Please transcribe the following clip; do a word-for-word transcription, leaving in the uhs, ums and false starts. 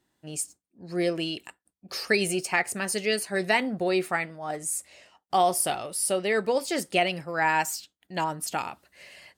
these really crazy text messages. Her then boyfriend was also. So they were both just getting harassed nonstop.